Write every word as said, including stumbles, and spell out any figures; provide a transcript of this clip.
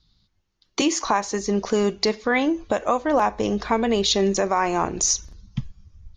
These classes include differing, but overlapping, combinations of ions.